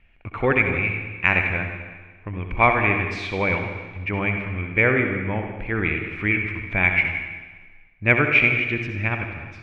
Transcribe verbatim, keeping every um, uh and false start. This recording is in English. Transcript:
Accordingly, Attica, from the poverty of its soil, enjoying from a very remote period freedom from faction, never changed its inhabitants.